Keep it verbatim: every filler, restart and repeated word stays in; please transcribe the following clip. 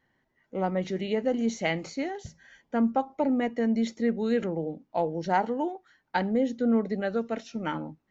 La majoria de llicències tampoc permeten distribuir-lo o usar-lo en més d'un ordinador personal.